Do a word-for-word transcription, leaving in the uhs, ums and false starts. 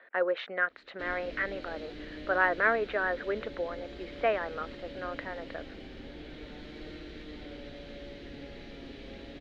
I wish not to marry anybody, but I'll marry Giles Winterbourne if you say I must as an alternative.